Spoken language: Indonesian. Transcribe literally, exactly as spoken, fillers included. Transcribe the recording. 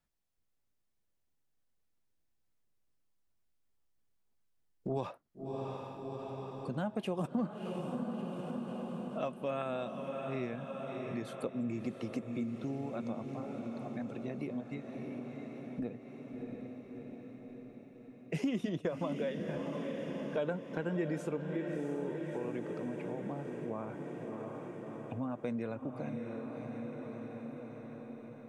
Wah, kenapa cowok kamu? Apa iya dia suka menggigit-gigit pintu atau apa gitu? Apa yang terjadi sama dia? Enggak. Iya makanya. Kadang kadang jadi serem gitu kalau ribut sama cowok mah. Wah, emang apa yang dia lakukan?